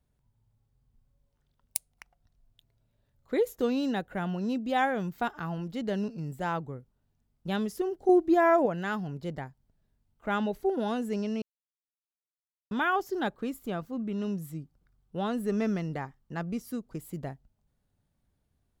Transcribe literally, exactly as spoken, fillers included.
Kristoni na Kramoni biara mfa ahomgyeda no ndzi agor. Nyamesom kuw biara wɔ n'ahomgyeda. Kramofo wɔn dze no Mmaa so na Kristianfo binom dzi wɔn dze memenda na bi so kwasida.